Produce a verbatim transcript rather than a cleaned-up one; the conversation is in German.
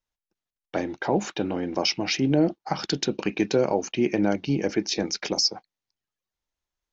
Beim Kauf der neuen Waschmaschine achtete Brigitte auf die Energieeffizienz-Klasse.